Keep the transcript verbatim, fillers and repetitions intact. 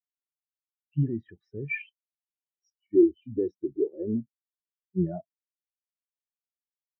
Piré-sur-Seiche, situé au sud-est de Rennes, y a